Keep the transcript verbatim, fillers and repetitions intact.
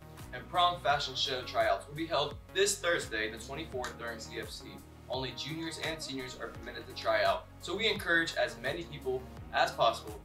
And prom fashion show tryouts will be held this Thursday, the twenty-fourth, during C F C. Only juniors and seniors are permitted to try out, so we encourage as many people as possible